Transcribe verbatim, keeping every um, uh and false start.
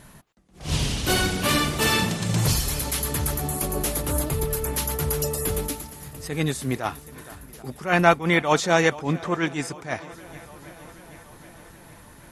세계뉴스입니다. 우크라이나군이 러시아의 본토를 기습해